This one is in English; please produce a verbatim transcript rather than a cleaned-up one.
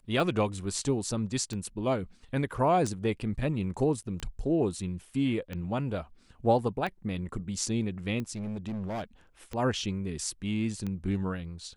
The other dogs were still some distance below, and the cries of their companion caused them to pause in fear and wonder, while the black men could be seen advancing in the dim light, flourishing their spears and boomerangs.